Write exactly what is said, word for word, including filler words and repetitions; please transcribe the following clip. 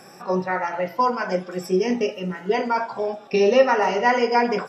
contra la reforma del presidente Emmanuel Macron que eleva la edad legal de